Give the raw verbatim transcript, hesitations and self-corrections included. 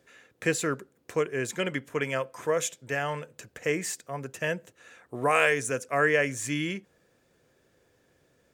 Pisser put is going to be putting out Crushed Down to Paste on the tenth. Rise, that's R E I Z.